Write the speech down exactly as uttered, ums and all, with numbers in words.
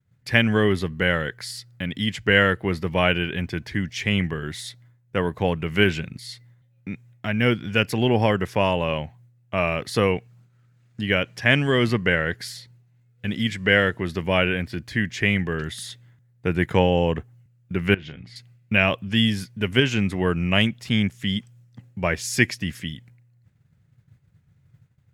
ten rows of barracks, and each barrack was divided into two chambers that were called divisions. I know that's a little hard to follow. Uh, so you got ten rows of barracks, and each barrack was divided into two chambers that they called divisions. Now, these divisions were nineteen feet by sixty feet.